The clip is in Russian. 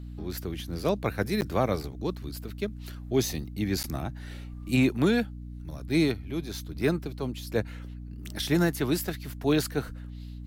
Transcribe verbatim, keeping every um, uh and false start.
выставочный зал проходили два раза в год выставки, осень и весна. И мы, молодые люди, студенты в том числе, шли на эти выставки в поисках